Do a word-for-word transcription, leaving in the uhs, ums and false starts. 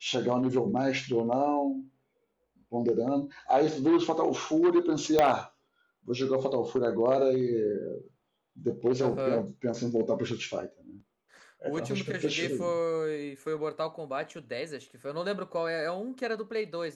chegar ao nível mestre ou não, ponderando. Aí veio o Fatal Fury e pensei, ah, vou jogar o Fatal Fury agora e depois eu uhum. penso em voltar pro Street Fighter, né? O é, último que eu joguei foi, foi o Mortal Kombat, o dez, acho que foi. Eu não lembro qual, é, é um que era do Play dois,